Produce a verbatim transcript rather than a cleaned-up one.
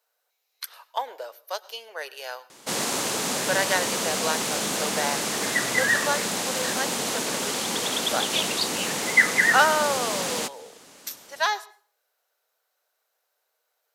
On the fucking radio. But I gotta get that black belt so bad. Because the black people didn't like me for the fucking... Oh! Did I...